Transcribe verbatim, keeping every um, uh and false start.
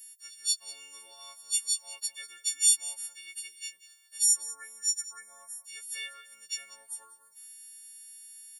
The small little office was altogether too small for the occasion, and so arranged to bring off the affair in the general courtroom.